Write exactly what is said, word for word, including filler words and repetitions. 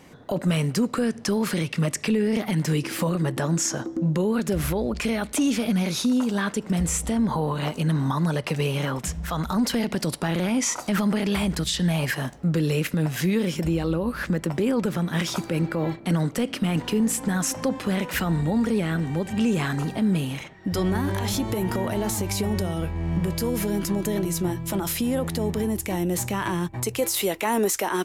Op mijn doeken tover ik met kleur en doe ik vormen dansen. Boordevol creatieve energie laat ik mijn stem horen in een mannelijke wereld. Van Antwerpen tot Parijs en van Berlijn tot Genève. Beleef mijn vurige dialoog met de beelden van Archipenko en ontdek mijn kunst naast topwerk van Mondriaan, Modigliani en meer. Donna, Archipenko en La Section d'Or. Betoverend modernisme. Vanaf vier oktober in het K M S K A. Tickets via k m s k a